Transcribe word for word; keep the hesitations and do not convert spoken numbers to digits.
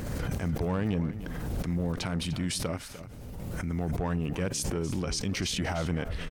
and boring, and the more times you do stuff and the more boring it gets, the less interest you have in it.